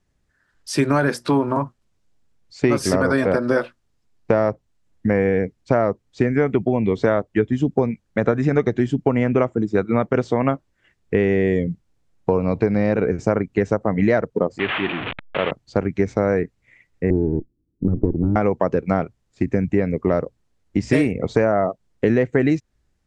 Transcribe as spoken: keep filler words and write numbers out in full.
si no eres tú, ¿no? No Sí, sé si me claro, o doy a sea, o entender. sea, me, o sea, sí entiendo tu punto, o sea, yo estoy supon, me estás diciendo que estoy suponiendo la felicidad de una persona eh, por no tener esa riqueza familiar, por así decirlo, claro, esa riqueza de, eh, maternal o paternal, sí te entiendo, claro. Y Eh, sí, o sea, él es feliz